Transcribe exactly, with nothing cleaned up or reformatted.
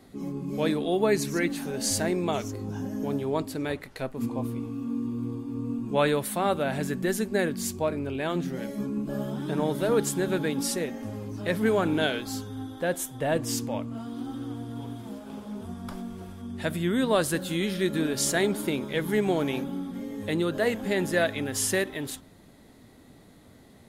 Why you always reach for the same mug when you want to make a cup of coffee. Why your father has a designated spot in the lounge room, and although it's never been said, everyone knows that's Dad's spot. Have you realized that you usually do the same thing every morning and your day pans out in a set and